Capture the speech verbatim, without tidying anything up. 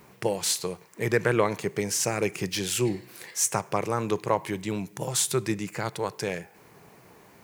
posto. Ed è bello anche pensare che Gesù sta parlando proprio di un posto dedicato a te.